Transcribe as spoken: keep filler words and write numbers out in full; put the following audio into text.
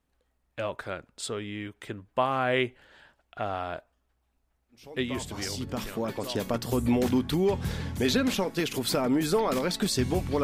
elk hunt. So you can buy. Uh, it used to be. Parfois, quand il n'y a pas trop de monde autour, mais j'aime chanter. Je trouve ça amusant. Alors, est-ce que c'est bon pour la